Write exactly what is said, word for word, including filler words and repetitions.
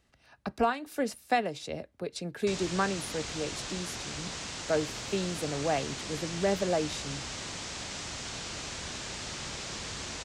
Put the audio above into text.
Applying for a fellowship, which included money for a PhD student, both fees and a wage, was a revelation.